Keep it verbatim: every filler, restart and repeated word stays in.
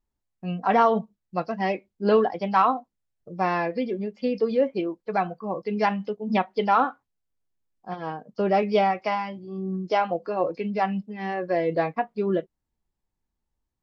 ừ, ở đâu và có thể lưu lại trên đó. Và ví dụ như khi tôi giới thiệu cho bà một cơ hội kinh doanh, tôi cũng nhập trên đó. À, tôi đã ra ca giao một cơ hội kinh doanh à, về đoàn khách du lịch